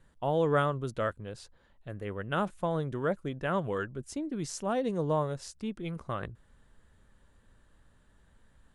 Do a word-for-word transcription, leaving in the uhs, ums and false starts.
All around was darkness, and they were not falling directly downward, but seemed to be sliding along a steep incline.